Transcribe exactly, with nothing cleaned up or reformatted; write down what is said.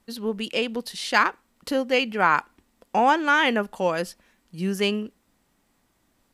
will be able to shop till they drop online, of course, using